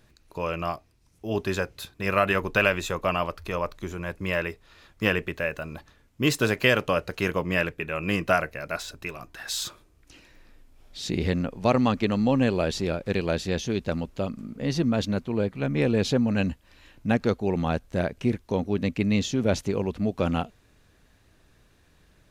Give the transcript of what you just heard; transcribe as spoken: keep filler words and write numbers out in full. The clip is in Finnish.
viikkoina uutiset, niin radio- kuin televisiokanavatkin ovat kysyneet mieli, mielipiteitänne. Mistä se kertoo, että kirkon mielipide on niin tärkeä tässä tilanteessa? Siihen varmaankin on monenlaisia erilaisia syitä, mutta ensimmäisenä tulee kyllä mieleen semmoinen näkökulma, että kirkko on kuitenkin niin syvästi ollut mukana